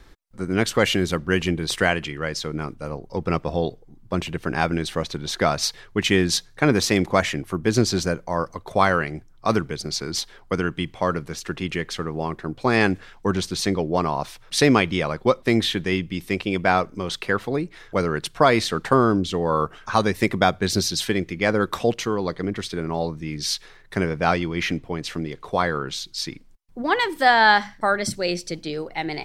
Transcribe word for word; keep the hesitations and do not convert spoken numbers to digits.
The, the next question is a bridge into strategy, right? So now that'll open up a whole bunch of different avenues for us to discuss, which is kind of the same question for businesses that are acquiring other businesses, whether it be part of the strategic sort of long-term plan or just a single one-off. Same idea, like what things should they be thinking about most carefully, whether it's price or terms or how they think about businesses fitting together, cultural, like I'm interested in all of these kind of evaluation points from the acquirer's seat. One of the hardest ways to do M and